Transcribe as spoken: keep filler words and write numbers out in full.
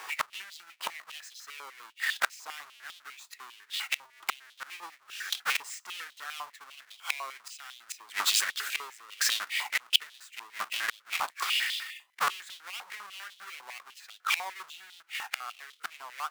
and things you can't necessarily assign numbers to, and, and really distill down to one of the hard sciences, which is like physics and, and chemistry and whatnot. There's a lot going on here, a lot with psychology, uh, you know, a lot